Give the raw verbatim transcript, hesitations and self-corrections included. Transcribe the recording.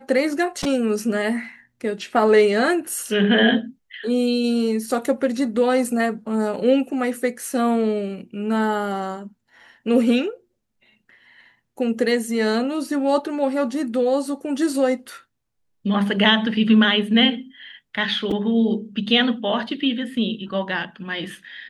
três gatinhos, né? Que eu te falei antes. Aham. E só que eu perdi dois, né? Ah, Um com uma infecção na no rim, com treze anos, e o outro morreu de idoso com dezoito. Nossa, gato vive mais, né? Cachorro, pequeno porte, vive assim, igual gato, mas